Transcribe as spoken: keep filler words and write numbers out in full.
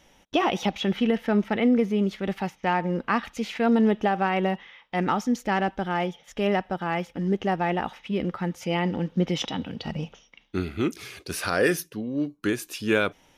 Ja, ich habe schon viele Firmen von innen gesehen. Ich würde fast sagen, achtzig Firmen mittlerweile ähm, aus dem Startup-Bereich, Scale-up-Bereich und mittlerweile auch viel im Konzern und Mittelstand unterwegs. Mhm. Das heißt, du bist hier